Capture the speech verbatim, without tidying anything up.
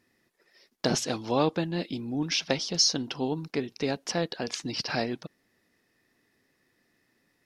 Das erworbene Immunschwäche-Syndrom gilt derzeit als nicht heilbar.